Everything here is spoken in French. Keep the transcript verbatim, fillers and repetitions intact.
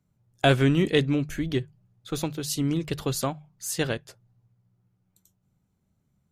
Avenue Edmond Puig, soixante-six mille quatre cents Céret